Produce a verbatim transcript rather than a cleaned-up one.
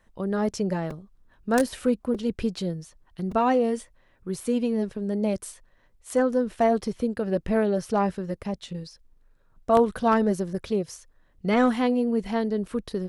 or nightingale, most frequently pigeons, and buyers, receiving them from the nets, seldom fail to think of the perilous life of the catchers, bold climbers of the cliffs, now hanging with hand and foot to the